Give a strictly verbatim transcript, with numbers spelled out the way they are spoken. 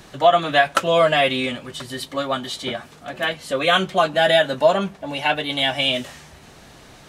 the bottom of our chlorinator unit, which is this blue one just here. Okay, so we unplug that out of the bottom and we have it in our hand.